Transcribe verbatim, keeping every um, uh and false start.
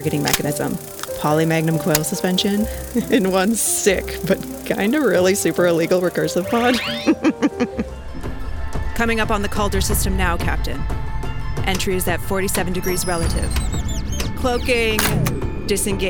Targeting mechanism. Polymagnum coil suspension in one sick but kinda really super illegal recursive mod. Coming up on the Calder system now, Captain. Entry is at forty-seven degrees relative. Cloaking, disengage.